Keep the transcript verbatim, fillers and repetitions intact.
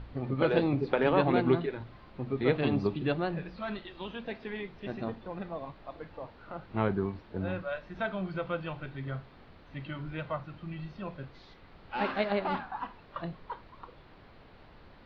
On peut pas faire une. C'est pas l'erreur, on est bloqué là. On peut pas faire une Spider-Man. Swan, ils ont juste activé l'électricité puis on est mort, hein. Rappelle-toi. Ah ouais, de ouf. Ouais, bah, c'est ça qu'on vous a pas dit en fait, les gars. C'est que vous allez repartir tout nus d'ici en fait. Aïe aïe aïe aïe.